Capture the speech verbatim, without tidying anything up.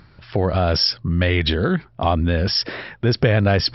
for us major on this. This band I